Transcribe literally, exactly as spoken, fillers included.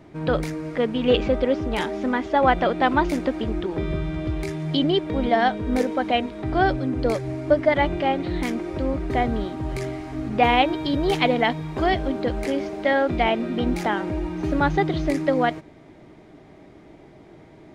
untuk ke bilik seterusnya semasa watak utama sentuh pintu. Ini pula merupakan kod untuk pergerakan hantu kami. Dan ini adalah kod untuk kristal dan bintang. Semasa tersentuh watak